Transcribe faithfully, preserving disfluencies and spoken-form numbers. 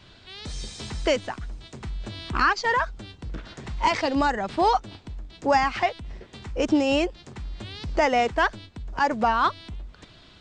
تسعة عشرة، آخر مرة فوق، واحد اتنين تلاتة أربعة